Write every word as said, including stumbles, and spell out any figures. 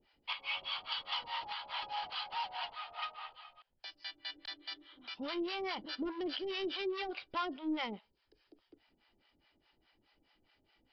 O nie, bo myślałem, że nie odpadnę.